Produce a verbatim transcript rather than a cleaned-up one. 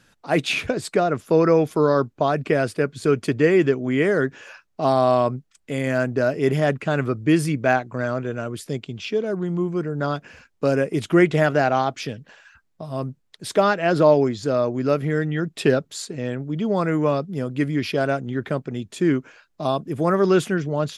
I just got a photo for our podcast episode today that we aired. Um, and uh, it had kind of a busy background, and I was thinking, should I remove it or not? But uh, it's great to have that option. Um, Scott, as always, uh, we love hearing your tips, and we do want to, uh, you know, give you a shout out in your company too. Uh, if one of our listeners wants